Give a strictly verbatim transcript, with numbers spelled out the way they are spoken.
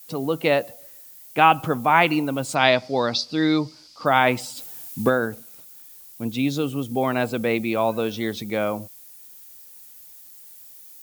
to look at God providing the Messiah for us through Christ's birth. When Jesus was born as a baby all those years ago,